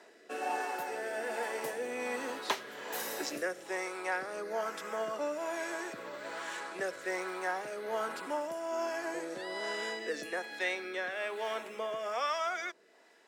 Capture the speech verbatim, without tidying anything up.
There's nothing I want more. Nothing I want more. There's nothing I want more.